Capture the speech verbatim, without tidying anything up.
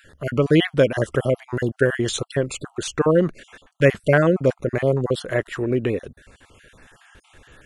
I believe that after having made various attempts to restore him, they found that the man was actually dead.